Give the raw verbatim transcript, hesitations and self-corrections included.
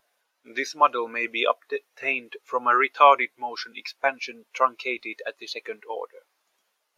This model may be obtained from a retarded motion expansion truncated at the second order.